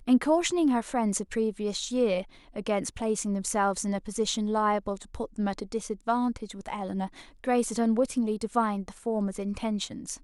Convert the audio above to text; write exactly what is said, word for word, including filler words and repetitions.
In cautioning her friends the previous year against placing themselves in a position liable to put them at a disadvantage with Eleanor, Grace had unwittingly divined the former's intentions.